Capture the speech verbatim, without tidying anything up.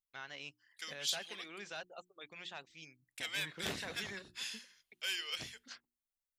معنى ايه؟ كانوا آه ساعات كانوا بيشرحوا لك بيقولوا لي ساعات اصلا ما يكونوش عارفين، يعني ما كمان. يكونوش عارفين. ايوه ايوه